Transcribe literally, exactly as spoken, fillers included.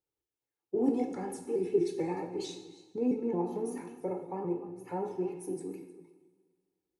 Үүнийг ганц би хэлж байгаа биш. Нийгмийн олон салбар ухааны санал нэгдсэн зүйл.